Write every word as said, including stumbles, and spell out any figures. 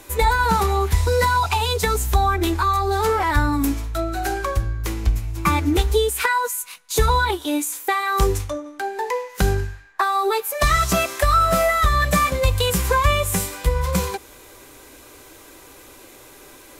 Snow, no angels forming all around. At Mickey's house, joy is found. Oh, it's magic all around at Mickey's place.